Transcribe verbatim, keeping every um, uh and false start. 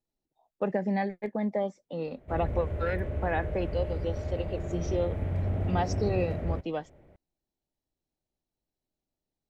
porque al final de cuentas, eh, para poder pararte y todos los días hacer ejercicio, más que motivación,